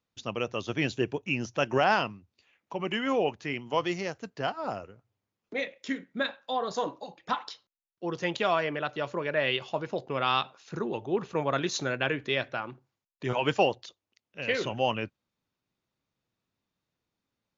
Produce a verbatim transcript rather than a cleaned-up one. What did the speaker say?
lyssnar på detta så finns vi på Instagram. Kommer du ihåg, Tim, vad vi heter där? Med kul med Aronsson och Pack. Och då tänker jag, Emil, att jag frågar dig, har vi fått några frågor från våra lyssnare där ute i etern? Det har vi fått. Kul. Som vanligt.